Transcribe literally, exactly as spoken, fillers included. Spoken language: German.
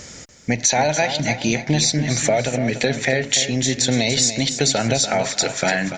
Mit zahlreichen Ergebnissen im vorderen Mittelfeld schien sie zunächst nicht besonders aufzufallen.